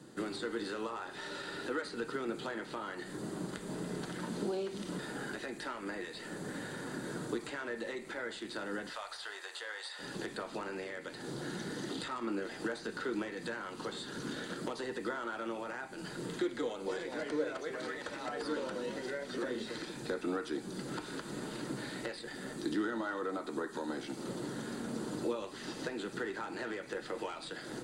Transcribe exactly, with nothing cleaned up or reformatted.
Everyone certain he's alive. The rest of the crew and the plane are fine. Wade? I think Tom made it. We counted eight parachutes out of Red Fox three. The Jerry's picked off one in the air, but Tom and the rest of the crew made it down. Of course, once they hit the ground, I don't know what happened. Good going, Wade. Captain Ritchie. Yes, sir. Did you hear my order not to break formation? Well, things were pretty hot and heavy up there for a while, sir.